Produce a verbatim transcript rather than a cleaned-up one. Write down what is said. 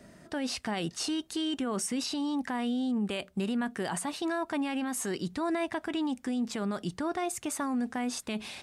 都医師会地域医療推進委員会委員で練馬区旭ヶ丘にあります伊藤内科クリニック院長の伊藤大輔さんを迎えして